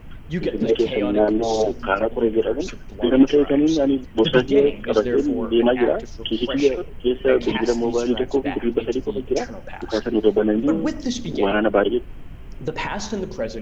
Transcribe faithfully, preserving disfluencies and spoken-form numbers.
You get the chaotic surge of blood and drives. The bidet is therefore an act of repression that casts these threats back into the eternal past. But with this beginning, the past and the present